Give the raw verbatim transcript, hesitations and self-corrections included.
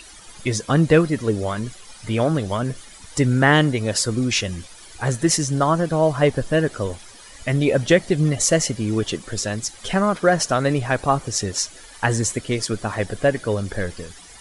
is undoubtedly one, the only one, demanding a solution, as this is not at all hypothetical, and the objective necessity which it presents cannot rest on any hypothesis, as is the case with the hypothetical imperative.